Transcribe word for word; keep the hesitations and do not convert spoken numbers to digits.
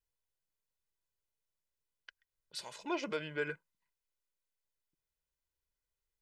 C'est un fromage, le Babybel.